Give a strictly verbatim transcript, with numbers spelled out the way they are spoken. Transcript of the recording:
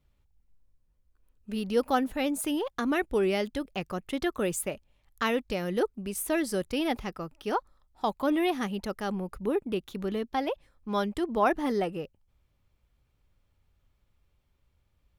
Video কনফাৰেন্সিঙে আমাৰ পৰিয়ালটোক একত্ৰিত কৰিছে আৰু তেওঁলোক বিশ্বৰ য'তেই নাথাকক কিয় সকলোৰে হাঁহি থকা মুখবোৰ দেখিবলৈ পালে মনটো বৰ ভাল লাগে।